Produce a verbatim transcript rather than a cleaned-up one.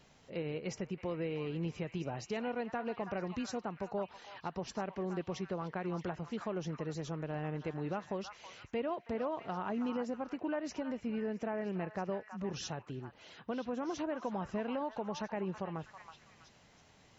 eh, este tipo de iniciativas. Ya no es rentable comprar un piso, tampoco apostar por un depósito bancario a un plazo fijo, los intereses son verdaderamente muy bajos, pero, pero hay miles de particulares que han decidido entrar en el mercado bursátil. Bueno, pues vamos a ver cómo hacerlo, cómo sacar información